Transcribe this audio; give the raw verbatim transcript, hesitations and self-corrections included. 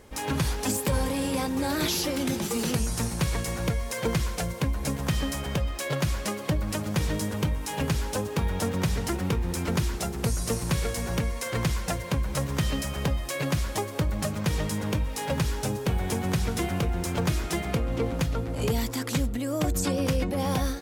История нашей любви. Я так люблю тебя.